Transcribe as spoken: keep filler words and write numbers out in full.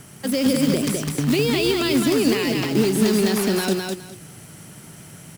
Fazer residência. Vem aí mais um Inário, o Exame Nacional